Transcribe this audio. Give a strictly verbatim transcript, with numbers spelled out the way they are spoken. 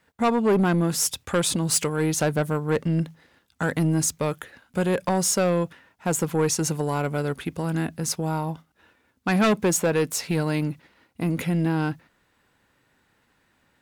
Probably my most personal stories I've ever written are in this book, but it also has the voices of a lot of other people in it as well. My hope is that it's healing and can uh,